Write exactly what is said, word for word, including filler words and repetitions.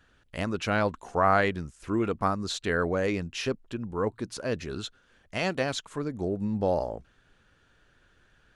and the child cried and threw it upon the stairway and chipped and broke its edges, and asked for the golden ball.